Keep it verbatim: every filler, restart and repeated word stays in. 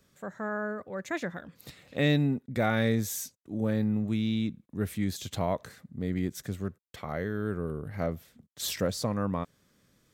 for her or treasure her. And guys, when we refuse to talk, maybe it's because we're tired or have stress on our mind.